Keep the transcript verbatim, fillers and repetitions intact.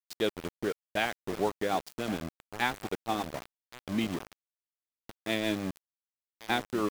scheduled a trip back to work out Simmons after the combine, immediately. And after